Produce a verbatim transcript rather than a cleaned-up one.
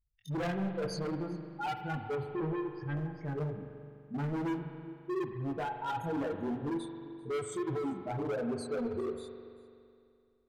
पुरानो र सर्वोच्च आफ्ना वस्तुहरू खानासालाई माग्ने एक घण्टा आफैलाई दिनुहोस् र सिरभरि बाहिर निस्कनुहोस्।